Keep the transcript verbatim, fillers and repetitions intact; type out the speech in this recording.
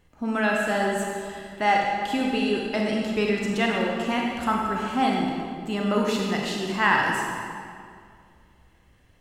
Homura says that Kyuubi and the incubators in general can't comprehend the emotion that she has.